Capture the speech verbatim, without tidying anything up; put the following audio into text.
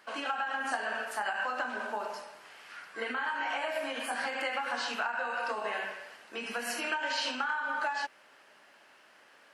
הותירה בנו צלקות עמוקות. למעלה מאלף נרצחי טבח השבעה באוקטובר מתווספים לרשימה הארוכה של